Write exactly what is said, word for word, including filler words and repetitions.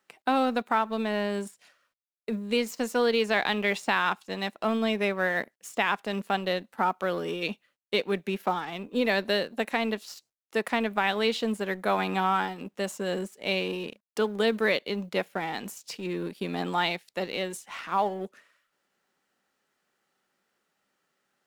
"Oh, the problem is these facilities are understaffed, and if only they were staffed and funded properly, it would be fine." You know, the the kind of s- the kind of violations that are going on, this is a deliberate indifference to human life that is how